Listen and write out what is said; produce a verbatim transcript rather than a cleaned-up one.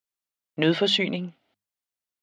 nødforsyning